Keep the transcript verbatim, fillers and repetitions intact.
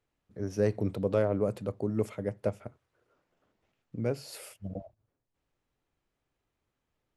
ازاي كنت بضيع الوقت ده كله في حاجات تافهة؟ بس ف...